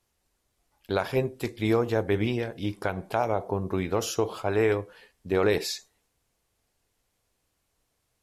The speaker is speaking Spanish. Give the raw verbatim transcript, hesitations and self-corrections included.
La gente criolla bebía y cantaba con ruidoso jaleo de olés.